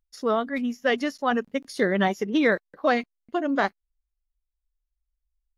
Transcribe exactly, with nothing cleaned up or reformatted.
longer. He said, I just want a picture. And I said, here, quick, put him back.